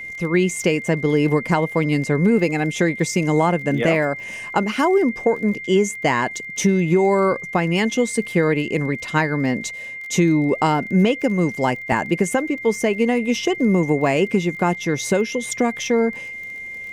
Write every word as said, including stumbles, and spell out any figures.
three states, I believe, where Californians are moving, and I'm sure you're seeing a lot of them yep. there. Um, how important is that to your financial security in retirement to uh, make a move like that? Because some people say, you know, you shouldn't move away because you've got your social structure.